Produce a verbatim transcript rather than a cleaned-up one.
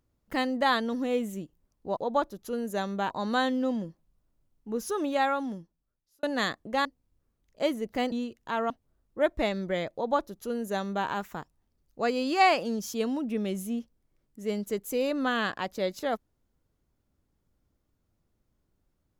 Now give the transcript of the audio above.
kan da no ho ezi wɔ wɔbɔtoto nzamba ɔman no mu. Bosom yi ara mu so na Ghana ezi kan yi ara repɛ mbrɛ wɔbɔtoto nzamba afa. Wɔyeyɛɛ nhyiamu dwumadzi dze ntetee maa akyerɛkyerɛfo